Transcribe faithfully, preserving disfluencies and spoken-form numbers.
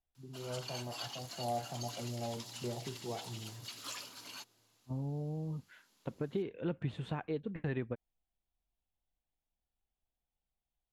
Dinilai sama asesor sama penilai beasiswanya. Oh, tapi lebih susah itu daripada